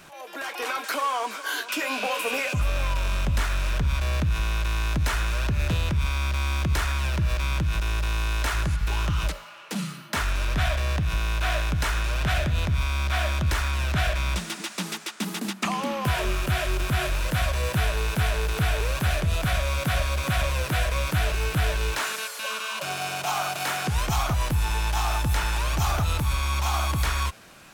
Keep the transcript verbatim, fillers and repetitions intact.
Black and I'm calm, king born from here.